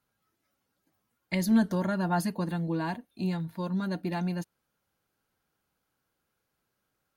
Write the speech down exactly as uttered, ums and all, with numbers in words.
És una torre de base quadrangular i en forma de piràmide central.